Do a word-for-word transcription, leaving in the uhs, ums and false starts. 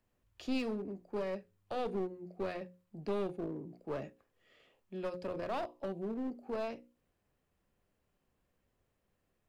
chiunque, ovunque, dovunque. Lo troverò ovunque